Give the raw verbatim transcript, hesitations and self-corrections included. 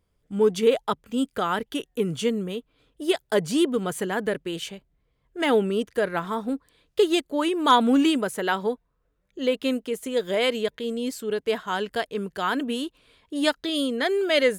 مجھے اپنی کار کے انجن میں یہ عجیب مسئلہ درپیش ہے۔ میں امید کر رہا ہوں کہ یہ کوئی معمولی مسئلہ ہو، لیکن کسی غیر یقینی صورت حال کا امکان بھی یقیناً میرے